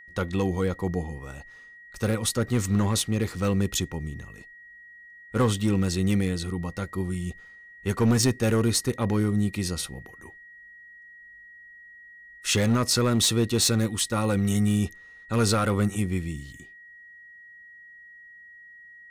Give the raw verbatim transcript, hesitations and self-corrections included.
tak dlouho jako bohové, které ostatně v mnoha směrech velmi připomínali. Rozdíl mezi nimi je zhruba takový, jako mezi teroristy a bojovníky za svobodu. Vše na celém světě se neustále mění, ale zároveň i vyvíjí.